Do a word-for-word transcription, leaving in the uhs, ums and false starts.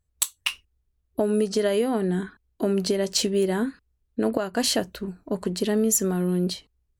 Omu migyera yoona, omugyera Kibira n'ogwakashatu okugira amaizi marungi.